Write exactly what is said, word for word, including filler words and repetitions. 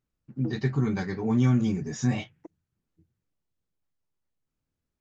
出てくるんだけど、オニオンリングですね。